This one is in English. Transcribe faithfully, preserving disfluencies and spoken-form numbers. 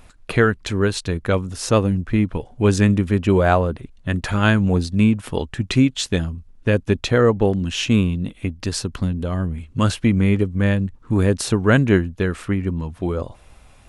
characteristic of the Southern people was individuality, and time was needful to teach them that the terrible machine, a disciplined army, must be made of men who had surrendered their freedom of will.